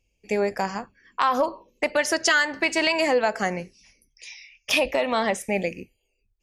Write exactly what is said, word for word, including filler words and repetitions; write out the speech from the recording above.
देते हुए कहा, आहो ते परसों चांद पे चलेंगे हलवा खाने। कहकर माँ हंसने लगी।